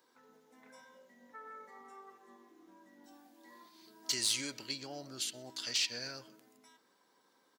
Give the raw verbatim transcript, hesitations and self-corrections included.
Tes yeux brillants me sont très chers.